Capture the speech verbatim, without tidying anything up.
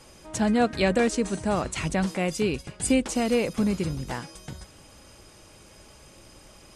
저녁 여덟 시부터 자정까지 세 차례 보내드립니다.